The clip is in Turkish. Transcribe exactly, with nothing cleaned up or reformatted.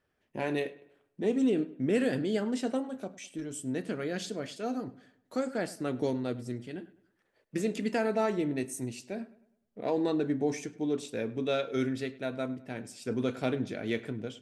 Yani ne bileyim Meruem'i yanlış adamla kapıştırıyorsun. Netero yaşlı başlı adam. Koy karşısına Gon'la bizimkini. Bizimki bir tane daha yemin etsin işte. Ondan da bir boşluk bulur işte. Bu da örümceklerden bir tanesi işte. Bu da karınca yakındır.